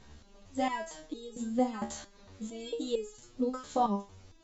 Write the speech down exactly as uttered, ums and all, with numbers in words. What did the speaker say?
That is that. There is. Look for.